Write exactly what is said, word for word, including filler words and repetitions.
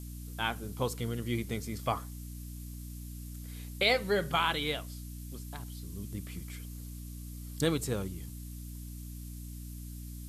after the post-game interview, he thinks he's fine. Everybody else was absolutely putrid. Let me tell you.